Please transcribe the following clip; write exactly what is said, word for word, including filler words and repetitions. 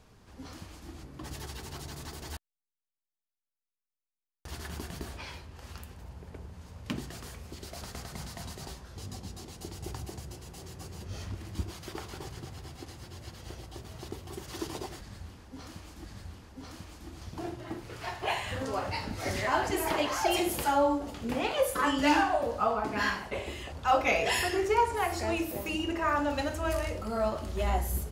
I'll just say she's so nasty. I know. Oh my god. Okay, so did Jasmine actually see the condom in the toilet? Girl, yes.